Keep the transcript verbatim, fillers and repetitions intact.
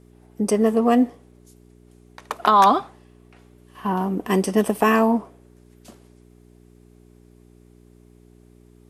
and another one. R. Um, and another vowel.